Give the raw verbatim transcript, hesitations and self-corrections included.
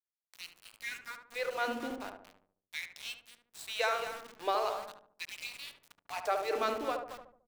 firman Tuhan pagi, siang, malam. Baca firman Tuhan.